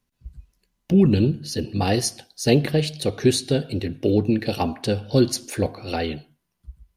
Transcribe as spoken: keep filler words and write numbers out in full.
Buhnen sind meist senkrecht zur Küste in den Boden gerammte Holzpflockreihen.